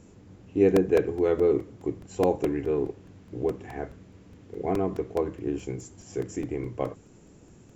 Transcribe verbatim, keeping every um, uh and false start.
He added that whoever could solve the riddle would have one of the qualifications to succeed him but